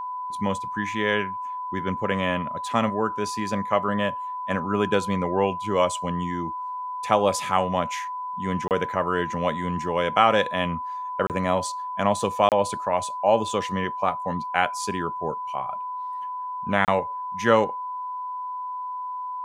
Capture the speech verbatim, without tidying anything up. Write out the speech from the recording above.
it's most appreciated. We've been putting in a ton of work this season covering it, and it really does mean the world to us when you tell us how much you enjoy the coverage and what you enjoy about it and everything else. And also follow us across all the social media platforms at City Report Pod. Now, Joe,